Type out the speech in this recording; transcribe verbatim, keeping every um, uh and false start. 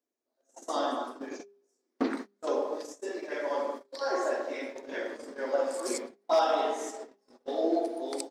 assigned positions. So it's sitting there going, why is that cable there? Is there less free? Uh, it's old, old